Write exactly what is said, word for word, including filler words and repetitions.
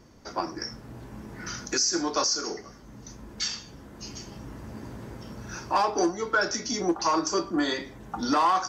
पाएंगे, इससे मुतासिर होगा। आप होम्योपैथी की मुखालफत में लाख